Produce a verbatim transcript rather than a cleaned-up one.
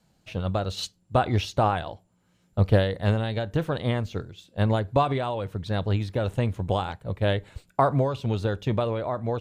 about a, about your style, okay? And then I got different answers. And like Bobby Alloway, for example, he's got a thing for black, okay? Art Morrison was there too. By the way, Art Morrison